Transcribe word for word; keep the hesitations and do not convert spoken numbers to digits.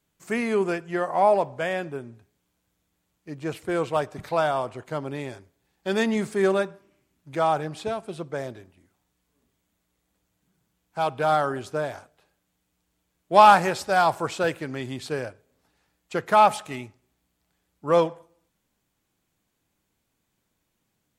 feel that you're all abandoned, it just feels like the clouds are coming in. And then you feel that God himself has abandoned you. How dire is that? Why hast thou forsaken me, he said. Tchaikovsky wrote